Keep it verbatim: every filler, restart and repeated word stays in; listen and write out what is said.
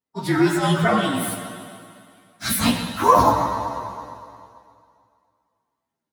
Jerusalem cronies.